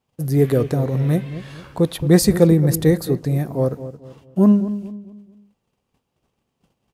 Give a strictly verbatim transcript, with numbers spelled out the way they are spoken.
दिए गए होते हैं और उनमें कुछ बेसिकली मिस्टेक्स होती हैं और उन